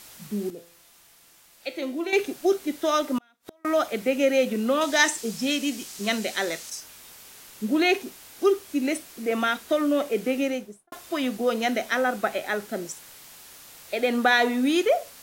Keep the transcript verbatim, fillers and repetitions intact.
duule ete nguleki ɓurti tolke ma tollo e degereji nogas e jeeɗiɗi ñande alet nguleki ɓurti lesɗe ma tolno e degereji sappo e goo ñande alarba e alkamis eɗen mbawi wiide